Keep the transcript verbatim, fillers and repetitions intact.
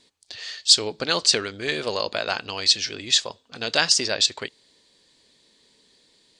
So being able to remove a little bit of that noise is really useful. And Audacity is actually quite